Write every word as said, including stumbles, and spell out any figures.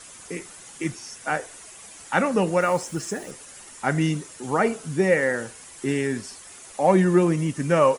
it, it's I, I don't know what else to say. I mean, right there is all you really need to know.